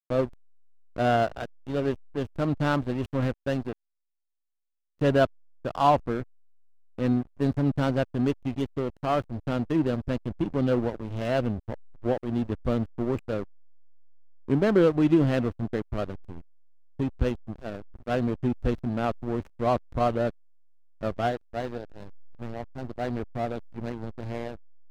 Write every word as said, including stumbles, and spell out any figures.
folks. Uh, you know, there's, there's sometimes I just want to have things that set up to offer, and then sometimes after Mitchell gets those talks and trying to do them, I'm thinking people know what we have and what we need the funds for. So remember that we do handle some great products. Toothpaste, uh, vitamin toothpaste and mouthwash, Ross products, uh, vitamin, uh, I mean, all kinds of vitamin products you may want to have.